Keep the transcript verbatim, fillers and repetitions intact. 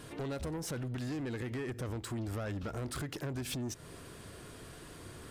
On a tendance à l'oublier, mais le reggae est avant tout une vibe, un truc indéfini.